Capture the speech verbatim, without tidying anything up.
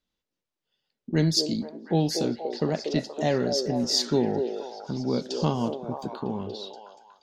Rimsky also corrected errors in the score and worked hard with the chorus.